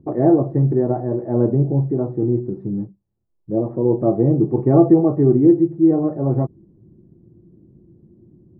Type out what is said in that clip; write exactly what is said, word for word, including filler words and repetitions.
Ela sempre era, ela, ela é bem conspiracionista, assim, né? Ela falou, tá vendo? Porque ela tem uma teoria de que ela, ela já